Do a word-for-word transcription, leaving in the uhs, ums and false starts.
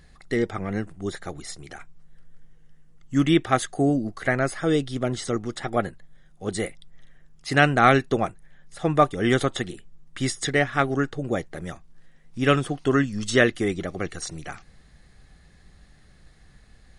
확대 방안을 모색하고 있습니다. 유리 바스코우 우크라이나 사회기반시설부 차관은 어제 지난 나흘 동안 선박 열여섯 척이 비스틀의 하구를 통과했다며 이런 속도를 유지할 계획이라고 밝혔습니다.